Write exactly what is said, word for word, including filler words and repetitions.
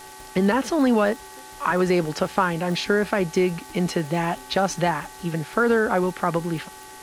And that's only what I was able to find. I'm sure if I dig into that, just that, even further, I will probably